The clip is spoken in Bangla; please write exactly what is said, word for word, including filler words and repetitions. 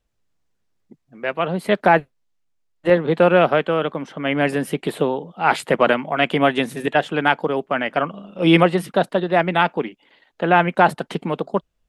ব্যাপার হয়েছে কাজের ভিতরে হয়তো এরকম সময় ইমার্জেন্সি কিছু আসতে পারে, অনেক ইমার্জেন্সি, যেটা আসলে না করে উপায় নাই। কারণ ওই ইমার্জেন্সি কাজটা যদি আমি না করি, তাহলে আমি কাজটা ঠিক মতো করতে